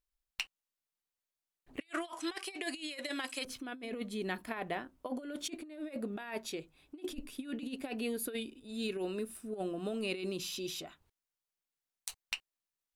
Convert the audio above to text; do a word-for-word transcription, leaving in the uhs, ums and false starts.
Riwruok makedo gi yedhe makech mamero ji Nakada ogolo chik ne weg bache ni kik yudgi ka giuso yiro mifuong'o mong'ere ni shisha.